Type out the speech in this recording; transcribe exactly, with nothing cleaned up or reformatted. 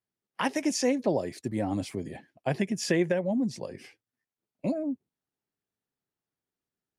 I think it saved a life, to be honest with you. I think it saved that woman's life. Mm.